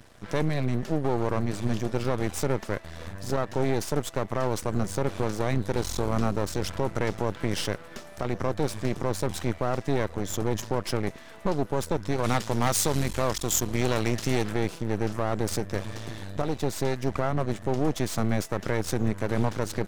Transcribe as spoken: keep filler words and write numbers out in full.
Temeljnim ugovorom između države i crkve, za koji je Srpska pravoslavna crkva zainteresovana da se što pre potpiše. Ali protesti prosrpskih partija koji su već počeli mogu postati onako masovni kao što su bile Litije dve hiljade dvadesete. Da li će se Đukanović povući sa mesta predsjednika Demokratske